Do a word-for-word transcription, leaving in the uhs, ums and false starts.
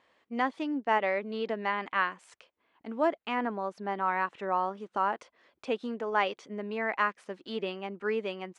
Nothing better need a man ask. And what animals men are after all, he thought, taking delight in the mere acts of eating and breathing and